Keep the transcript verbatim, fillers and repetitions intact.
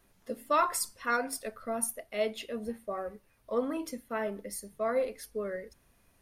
The fox pounced across the edge of the farm, only to find a safari explorer.